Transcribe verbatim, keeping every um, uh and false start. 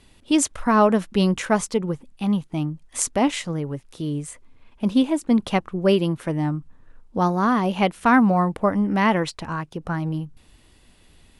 He's proud of being trusted with anything, especially with keys, and he has been kept waiting for them, while I had far more important matters to occupy me.